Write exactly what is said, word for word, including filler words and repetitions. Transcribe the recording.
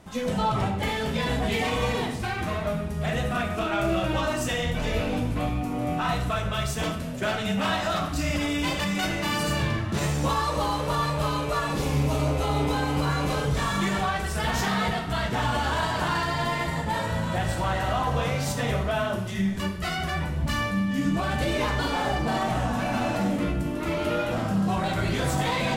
You are a million years, and if I thought our love was ending, I'd find myself drowning in my own tears. Whoa, whoa, whoa, whoa, whoa, whoa, whoa, whoa, whoa, whoa. You are the sunshine of my life. That's why I'll always stay around you. You are the apple of my eye. Forever you'll stay.